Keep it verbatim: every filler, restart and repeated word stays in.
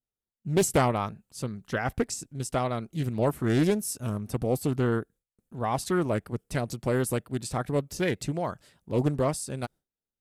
missed out on some draft picks, missed out on even more free agents um, to bolster their roster, like with talented players like we just talked about today. Two more, Logan Bruss and